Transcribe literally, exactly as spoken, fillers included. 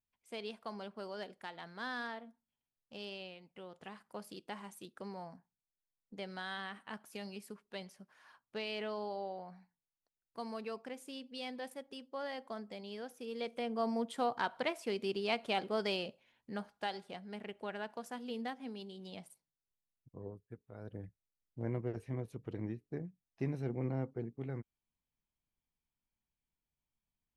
Series como El Juego del Calamar, eh, entre otras cositas así como de más acción y suspenso. Pero como yo crecí viendo ese tipo de contenido, sí le tengo mucho aprecio y diría que algo de nostalgia. Me recuerda cosas lindas de mi niñez. Oh, qué padre. Bueno, pero sí me sorprendiste. ¿Tienes alguna película